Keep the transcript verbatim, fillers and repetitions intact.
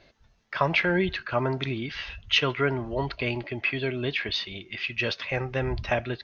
Contrary to common belief, children won't gain computer literacy if you just hand them tablet